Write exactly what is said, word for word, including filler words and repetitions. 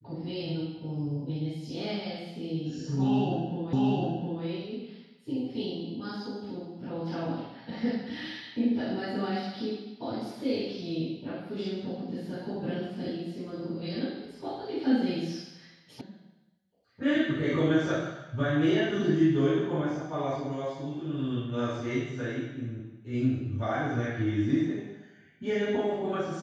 Governo com INSS, Sim. roubo roubo e enfim, um assunto pra outra hora. Então mas eu acho que pode ser que pra fugir um pouco dessa cobrança ali em cima do governo, eles podem fazer isso. É, porque aí começa vai meia dúzia de doido, começa a falar sobre o assunto no nas redes aí, em em várias, né, que existem, e aí o povo começa a